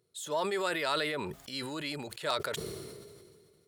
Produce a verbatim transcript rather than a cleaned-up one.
స్వామివారి ఆలయం ఈ ఊరి ముఖ్య ఆకర్షణ.